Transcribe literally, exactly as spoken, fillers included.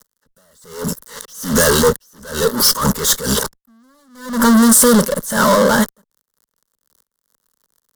pääsee syvälle, syvälle usvan keskelle. No, ainakaan niin selkeä saa olla, että